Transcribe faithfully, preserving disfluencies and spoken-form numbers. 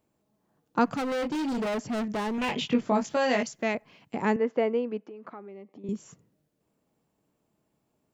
Our community leaders have done much to foster respect and understanding between communities.